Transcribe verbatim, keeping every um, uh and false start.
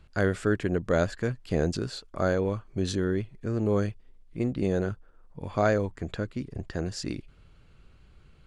I refer to Nebraska, Kansas, Iowa, Missouri, Illinois, Indiana, Ohio, Kentucky, and Tennessee.